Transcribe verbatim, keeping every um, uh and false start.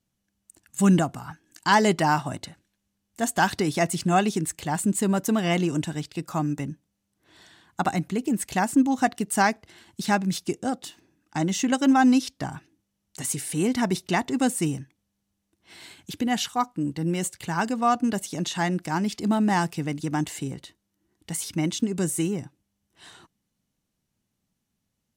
Wunderbar, alle da heute. Das dachte ich, als ich neulich ins Klassenzimmer zum Rallye-Unterricht gekommen bin. Aber ein Blick ins Klassenbuch hat gezeigt, ich habe mich geirrt. Eine Schülerin war nicht da. Dass sie fehlt, habe ich glatt übersehen. Ich bin erschrocken, denn mir ist klar geworden, dass ich anscheinend gar nicht immer merke, wenn jemand fehlt. Dass ich Menschen übersehe.